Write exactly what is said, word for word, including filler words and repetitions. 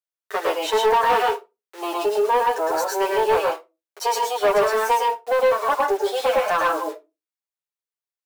Connection है लेकिन कोई दोस्त नहीं है जिसकी वजह से मैं बहुत दुखी रहता हूँ।